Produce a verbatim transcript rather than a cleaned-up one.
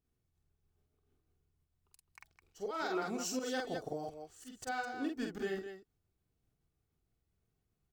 Toa a n'ahosuo yɛ kɔkɔɔ, fitaa ne bibire.